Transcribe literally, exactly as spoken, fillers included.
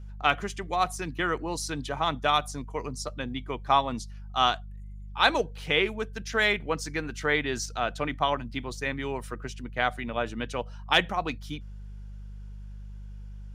Uh, Christian Watson, Garrett Wilson, Jahan Dotson, Cortland Sutton, and Nico Collins. Uh, I'm okay with the trade. Once again, the trade is uh, Tony Pollard and Deebo Samuel for Christian McCaffrey and Elijah Mitchell. I'd probably keep